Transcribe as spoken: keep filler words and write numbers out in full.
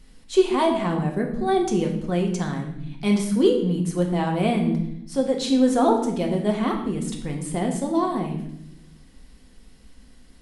She had, however, plenty of playtime and sweetmeats without end, so that she was altogether the happiest princess alive.